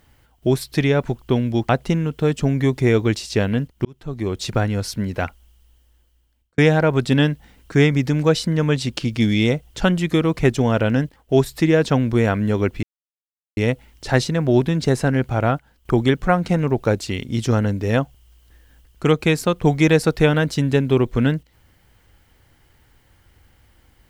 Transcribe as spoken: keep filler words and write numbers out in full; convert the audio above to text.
오스트리아 북동부 마틴 루터의 종교 개혁을 지지하는 루터교 집안이었습니다. 그의 할아버지는 그의 믿음과 신념을 지키기 위해 천주교로 개종하라는 오스트리아 정부의 압력을 피해 자신의 모든 재산을 팔아 독일 프랑켄으로까지 이주하는데요. 그렇게 해서 독일에서 태어난 진젠도르프는